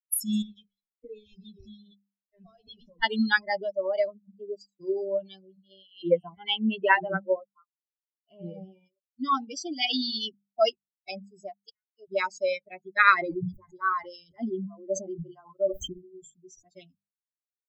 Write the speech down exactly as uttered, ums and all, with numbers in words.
crediti, poi devi stare in una graduatoria con tante persone, quindi esatto. non è immediata la cosa. Eh, no, invece lei, poi penso se a te piace praticare, quindi parlare la lingua, quello sarebbe il lavoro più soddisfacente.